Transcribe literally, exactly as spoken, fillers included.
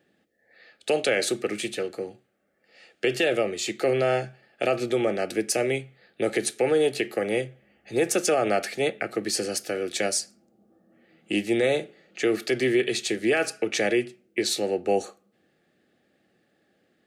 V tomto je aj super učiteľkou. Peťa je veľmi šikovná, rada duma nad vecami, no keď spomeniete kone, hneď sa celá nadchne, ako by sa zastavil čas. Jediné, čo ju vtedy vie ešte viac očariť, je slovo Boh.